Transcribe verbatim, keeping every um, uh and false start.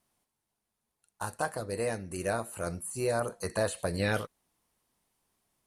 Ataka berean dira frantziar eta espainiar